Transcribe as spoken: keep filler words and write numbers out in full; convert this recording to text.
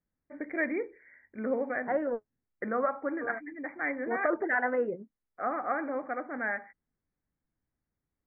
الفكره دي اللي هو بقى ايوه. اللي هو بقى كل الاحلام اللي احنا عايزينها. وصلت العالمية. اه اه اللي هو خلاص انا